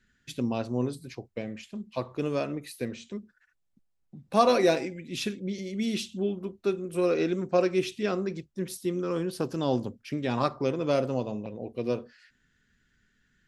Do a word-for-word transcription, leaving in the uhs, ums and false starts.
Miles Morales'i de çok beğenmiştim. Hakkını vermek istemiştim. Para yani iş, bir, bir iş bulduktan sonra elime para geçtiği anda gittim Steam'den oyunu satın aldım. Çünkü yani haklarını verdim adamların. O kadar